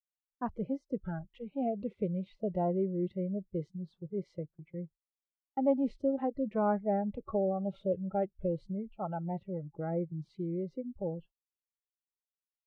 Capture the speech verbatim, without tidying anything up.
After his departure, he had to finish the daily routine of business with his secretary, and then he still had to drive round to call on a certain great personage on a matter of grave and serious import.